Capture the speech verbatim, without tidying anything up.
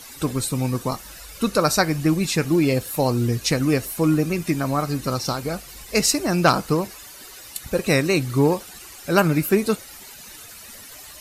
tutto questo mondo qua. Tutta la saga di The Witcher lui è folle, cioè lui è follemente innamorato di tutta la saga, e se n'è andato perché leggo, l'hanno riferito